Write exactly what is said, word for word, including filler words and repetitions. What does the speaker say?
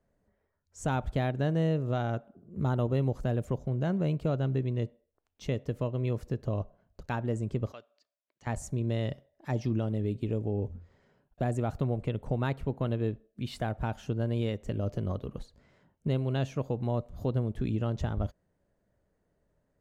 صبر کردن و منابع مختلف رو خوندن و اینکه آدم ببینه چه اتفاقی میفته تا قبل از اینکه بخواد تصمیم عجولانه بگیره و بعضی وقتا ممکنه کمک بکنه به بیشتر پخش شدن یه اطلاعات نادرست. نمونهش رو خب ما خودمون تو ایران چند وقت